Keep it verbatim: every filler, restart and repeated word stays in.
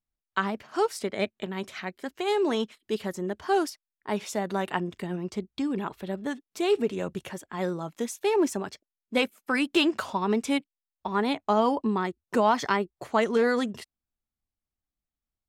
I posted it and I tagged the family because in the post, I said, like, I'm going to do an outfit of the day video because I love this family so much. They freaking commented on it. Oh my gosh, I quite literally